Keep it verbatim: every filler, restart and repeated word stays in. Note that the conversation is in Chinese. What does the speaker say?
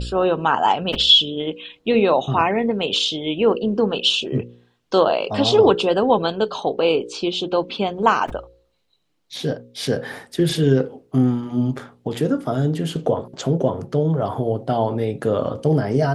说有马来美食，又有华人的美食，嗯、又有印度美食。嗯、对，可是我觉得我们的口味其实都偏辣的。是是，就是嗯，我觉得反正就是广从广东，然后到那个东南亚